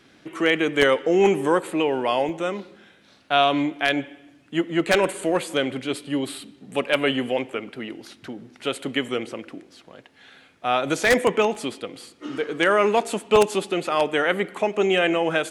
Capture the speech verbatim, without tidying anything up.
created their own workflow around them, um, and you, you cannot force them to just use whatever you want them to use, to, just to give them some tools, right? Uh, the same for build systems. There, there are lots of build systems out there. Every company I know has